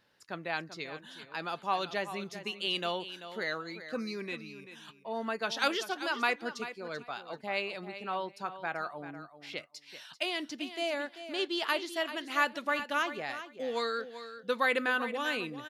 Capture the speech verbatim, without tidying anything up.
come down, come to. down to. I'm apologizing, I'm apologizing to the, to the anal, anal prairie, prairie community. community. Oh my gosh. Oh my I was just gosh. talking about my particular, my particular butt, okay? butt, okay? And we can all we talk, all about, talk our about our own shit. shit. And to be, and fair, to be fair, maybe, maybe I just haven't I just had the right, guy, the right yet, guy yet, or the right amount, the right of, wine. amount of